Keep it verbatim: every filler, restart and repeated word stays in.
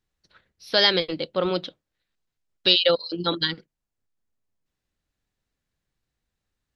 solamente, por mucho, pero no más.